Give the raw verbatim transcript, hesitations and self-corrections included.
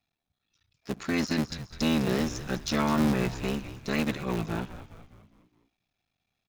The present dealers are John Murphy, David Oliver,